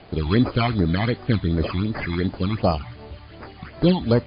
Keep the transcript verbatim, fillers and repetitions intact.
for the Rinstall Pneumatic Crimping Machine three M twenty-five. Don't let